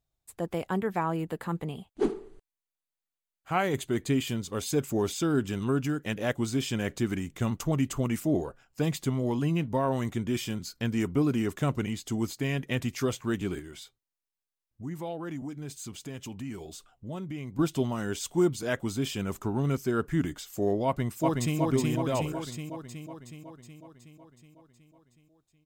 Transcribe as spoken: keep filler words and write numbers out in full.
that they undervalued the company. High expectations are set for a surge in merger and acquisition activity come twenty twenty-four, thanks to more lenient borrowing conditions and the ability of companies to withstand antitrust regulators. We've already witnessed substantial deals, one being Bristol Myers Squibb's acquisition of Karuna Therapeutics for a whopping fourteen billion dollars.